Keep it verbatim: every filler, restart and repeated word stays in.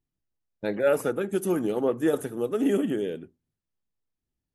Yani Galatasaray'dan kötü oynuyor ama diğer takımlardan iyi oynuyor yani.